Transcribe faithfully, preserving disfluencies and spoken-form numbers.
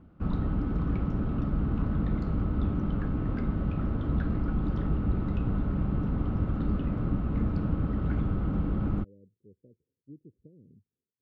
Which is fine.